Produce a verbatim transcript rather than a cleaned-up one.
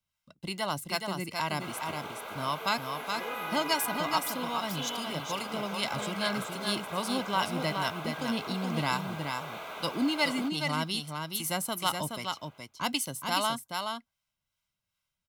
Pridala z katedry arabistika. Naopak, naopak, Helga sa po absolvovaní štúdia politológie a žurnalistiky rozhodla vydať na úplne inú dráhu. Do univerzitných hlavíc si zasadla opäť, aby sa stala